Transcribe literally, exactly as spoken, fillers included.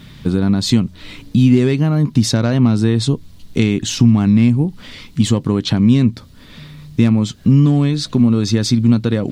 de la nación, y debe garantizar además de eso eh, su manejo y su aprovechamiento. Digamos, no es, como lo decía Silvia, una tarea